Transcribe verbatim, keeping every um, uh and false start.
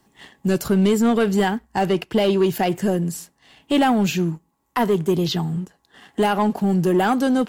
Notre maison revient avec Play with Icons. Et là on joue avec des légendes. La rencontre de l'un de nos